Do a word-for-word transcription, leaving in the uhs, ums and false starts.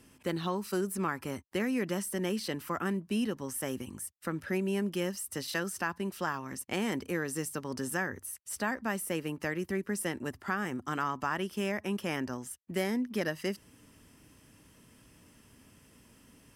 then Whole Foods Market. They're your destination for unbeatable savings. From premium gifts to show-stopping flowers and irresistible desserts. Start by saving thirty-three percent with Prime on all body care and candles. Then get a fifty